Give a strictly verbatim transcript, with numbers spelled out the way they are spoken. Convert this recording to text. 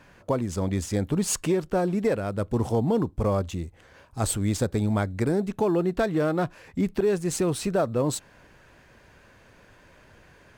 coalizão de centro-esquerda liderada por Romano Prodi. A Suíça tem uma grande colônia italiana e três de seus cidadãos